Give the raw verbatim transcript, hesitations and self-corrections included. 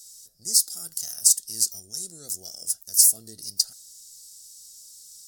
This podcast is a labor of love that's funded entirely